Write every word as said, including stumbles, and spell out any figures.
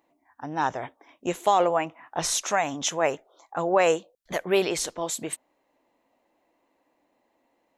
another. You're following a strange way, a way that really is supposed to be